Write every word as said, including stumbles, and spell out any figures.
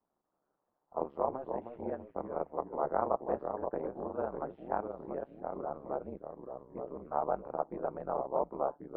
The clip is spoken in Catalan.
Els homes eixien per replegar la pesca caiguda en les xàrcies durant la nit i tornaven ràpidament al poble,